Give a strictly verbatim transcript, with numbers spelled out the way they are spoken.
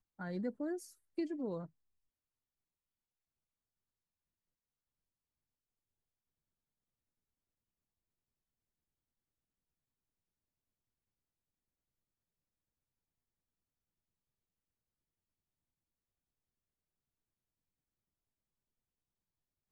Aí depois fiquei de boa.